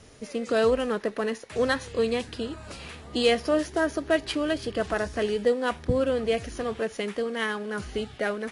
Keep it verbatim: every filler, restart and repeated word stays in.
cinco euros, no te pones unas uñas aquí. Y esto está súper chulo, chica, para salir de un apuro, un día que se nos presente una, una cita, una